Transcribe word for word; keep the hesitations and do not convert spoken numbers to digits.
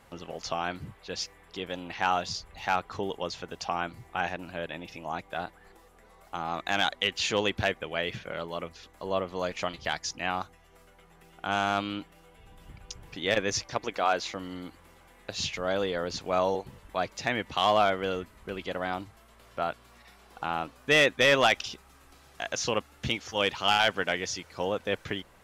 of all time, just given how how cool it was for the time. I hadn't heard anything like that, um, and it surely paved the way for a lot of a lot of electronic acts now. Um, but yeah, there's a couple of guys from Australia as well, like Tame Impala. I really really get around, but um, they're they're like a sort of Pink Floyd hybrid, I guess you call it. They're pretty